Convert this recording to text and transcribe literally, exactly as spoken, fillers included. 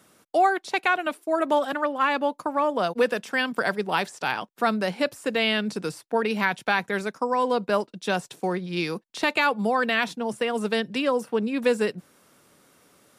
Or check out an affordable and reliable Corolla with a trim for every lifestyle. From the hip sedan to the sporty hatchback, there's a Corolla built just for you. Check out more national sales event deals when you visit